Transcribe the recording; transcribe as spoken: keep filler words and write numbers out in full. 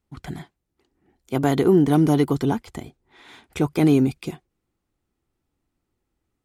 mot henne. Jag började undra om du hade gått och lagt dig. Klockan är ju mycket.